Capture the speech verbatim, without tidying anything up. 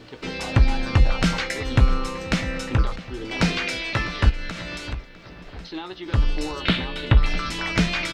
Typical iron that doesn't conduct through the metal. So now that you've got the four mounting